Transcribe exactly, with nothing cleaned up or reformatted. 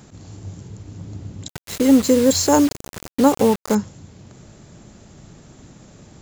фильм диверсант на окко